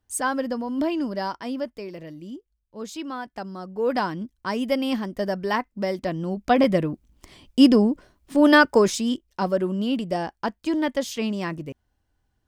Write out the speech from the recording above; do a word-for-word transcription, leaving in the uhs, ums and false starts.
ಸಾವಿರದ ಒಂಬೈನೂರ ಐವತ್ತೇಳರಲ್ಲಿ ಒಶಿಮಾ ತಮ್ಮ ಗೋಡಾನ್ ಐದನೇ ಹಂತದ ಬ್ಲ್ಯಾಕ್ ಬೆಲ್ಟ್ ಅನ್ನು ಪಡೆದರು, ಇದು ಫುನಾಕೋಶಿ ಅವರು ನೀಡಿದ ಅತ್ಯುನ್ನತ ಶ್ರೇಣಿಯಾಗಿದೆ.